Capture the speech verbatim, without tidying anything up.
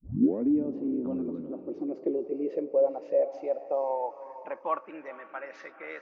ellos y bueno, los- las personas que lo utilicen puedan hacer cierto reporting de me parece que